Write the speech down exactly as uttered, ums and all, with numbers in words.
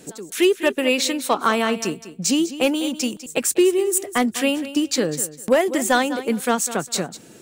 Free preparation for I I T, J E E T, experienced and trained teachers, well-designed infrastructure.